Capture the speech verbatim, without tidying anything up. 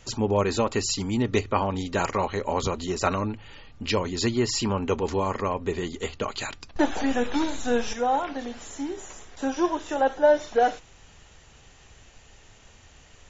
از مبارزات سیمین بهبهانی در راه آزادی زنان جایزه سیمون دو بووار را به وی اهدا کرد.